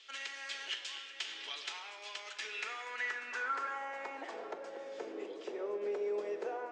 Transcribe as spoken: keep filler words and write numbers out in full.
While I walk alone in the rain, and kill me without